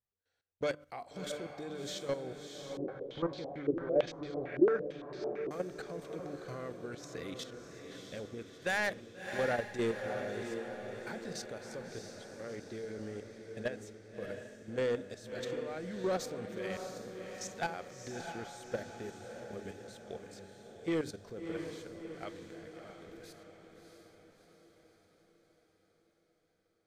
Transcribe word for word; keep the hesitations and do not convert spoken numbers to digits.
But I also did a show breaking through the glass ceiling, uncomfortable conversation. And with that, what I did was I discussed something that's very dear to me, and that's for men, especially a lot of you wrestling fans. Stop disrespecting women in sports. Here's a clip of the show. I'll be back.